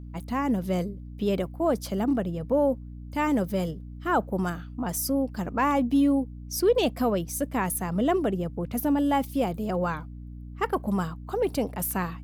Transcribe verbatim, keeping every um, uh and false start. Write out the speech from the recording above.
a Ta Nobel fiye da kowace lambar yabo ta Nobel. Ha kuma masu karɓa biyu su ne kawai suka samu lambar yabo ta zaman lafiya da yawa. Haka kuma kwamitin ƙasa